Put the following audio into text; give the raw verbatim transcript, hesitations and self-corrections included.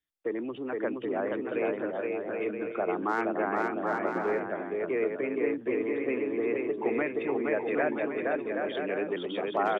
Tenemos una cantidad de empresas en Bucaramanga, en que dependen de este comercio bilateral, los señores de los zapatos,